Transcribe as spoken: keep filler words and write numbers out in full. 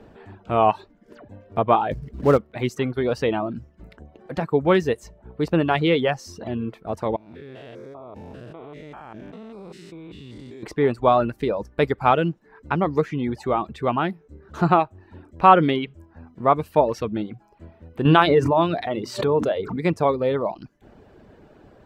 Ah. Oh, bye-bye. What up, Hastings? What you got to say now? Um, Deckle, what is it? We spend the night here? Yes, and I'll talk about experience while in the field. Beg your pardon? I'm not rushing you to out to am I? Haha. Pardon me. Rather thoughtless of me. The night is long and it's still day. We can talk later on.